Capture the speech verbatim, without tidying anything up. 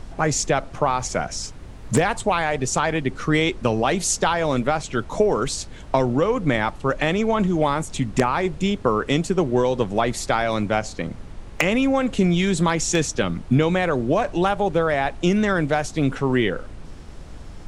step-by-step process. That's why I decided to create the Lifestyle Investor course, a roadmap for anyone who wants to dive deeper into the world of lifestyle investing. Anyone can use my system, no matter what level they're at in their investing career.